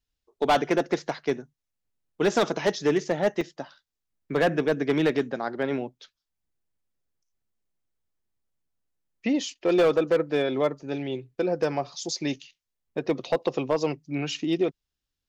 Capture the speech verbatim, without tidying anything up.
وبعد كده بتفتح كده، ولسه ما فتحتش، ده لسه هتفتح. بجد بجد جميله جدا، عجباني موت. فيش بتقول لي هو ده البرد الورد ده لمين؟ قلت لها ده مخصوص ليكي، انت بتحطه في الفازه ما تدنوش في ايدي.